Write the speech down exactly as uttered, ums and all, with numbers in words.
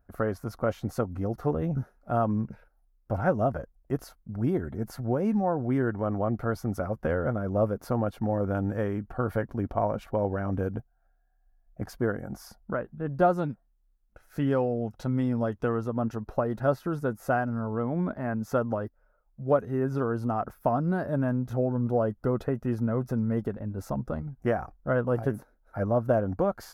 phrase this question so guiltily, um, but I love it. It's weird. It's way more weird when one person's out there, and I love it so much more than a perfectly polished, well-rounded experience. Right. It doesn't feel to me like there was a bunch of play testers that sat in a room and said, like, what is or is not fun, and then told them to, like, go take these notes and make it into something. Yeah. Right? Like, I, it's... I love that in books.